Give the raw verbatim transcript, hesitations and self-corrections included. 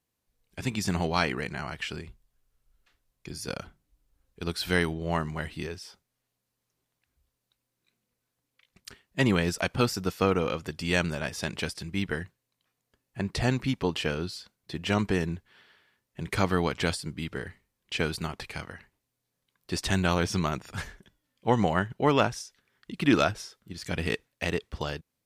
I think he's in Hawaii right now, actually, because uh, it looks very warm where he is. Anyways, I posted the photo of the D M that I sent Justin Bieber, and ten people chose to jump in and cover what Justin Bieber chose not to cover. Just ten dollars a month, or more, or less. You could do less. You just got to hit edit pledge.